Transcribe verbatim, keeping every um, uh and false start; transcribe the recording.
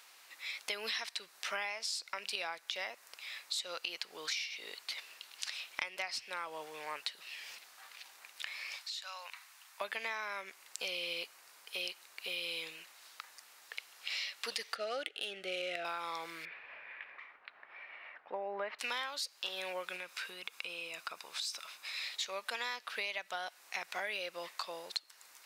Then we have to press on the object so it will shoot, and that's not what we want to. So we're gonna uh, uh, um, put the code in the um, global left mouse, and we're gonna put a, a couple of stuff. So we're gonna create a, a variable called